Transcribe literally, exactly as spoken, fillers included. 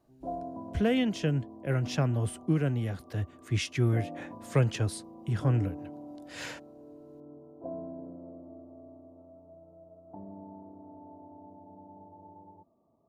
Pléann sin ar an seanós uairníochta faoi stúr Fronchos í Chonlún.